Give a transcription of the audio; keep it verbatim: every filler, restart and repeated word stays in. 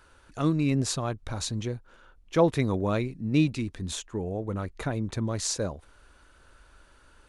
Only inside passenger, jolting away knee-deep in straw when I came to myself.